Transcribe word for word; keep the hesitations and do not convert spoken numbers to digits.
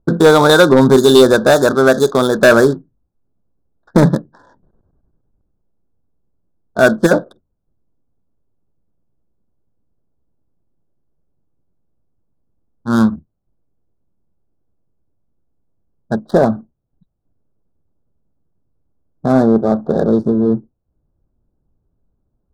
छुट्टियों का मजा तो घूम फिर के लिया जाता है, घर पे बैठ के कौन लेता है भाई। अच्छा। हम्म। अच्छा। हाँ ये बात तो है भाई, सही है।